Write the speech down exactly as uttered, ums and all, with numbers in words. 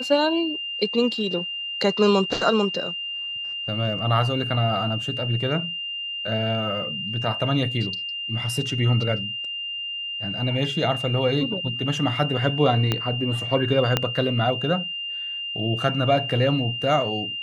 مثلا اتنين كيلو، كانت من منطقة لمنطقة. تمام. انا عايز اقول لك، انا انا مشيت قبل كده آه بتاع تمانية كيلو، ما حسيتش بيهم بجد. يعني انا ماشي، عارفه اللي هو ايه، كنت ماشي مع حد بحبه، يعني حد من صحابي كده بحب اتكلم معاه وكده، وخدنا بقى الكلام وبتاع،